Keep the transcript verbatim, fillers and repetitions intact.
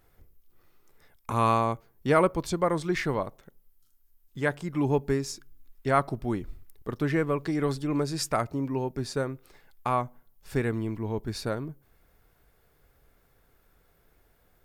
A je ale potřeba rozlišovat, jaký dluhopis já kupuji. Protože je velký rozdíl mezi státním dluhopisem a firemním dluhopisem.